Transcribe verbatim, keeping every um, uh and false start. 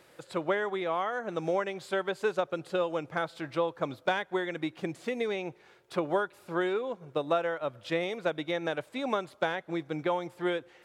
As to where we are in the morning services up until when Pastor Joel comes back, we're going to be continuing to work through the letter of James. I began that a few months back, and we've been going through it